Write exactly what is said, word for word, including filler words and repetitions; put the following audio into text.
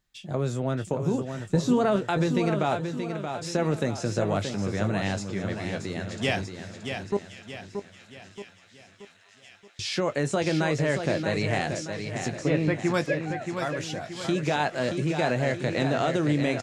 That was wonderful. That was Who, wonderful. This is what I was, I've been thinking about. I've been thinking about several things since I watched the movie. I'm going to ask you. Maybe you have the answer. Yeah. Yeah. Yeah. Short. It's like a nice haircut that he has. It's a clean. He got a he got a haircut, and the other remakes.